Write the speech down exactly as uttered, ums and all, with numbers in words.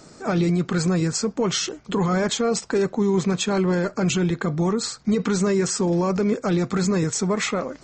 але не прызнаецца Польшчы. Другая частка, якую ўзначальвае Анжэліка Борыс, не прызнаецца ўладамі, але прызнаецца Варшавай.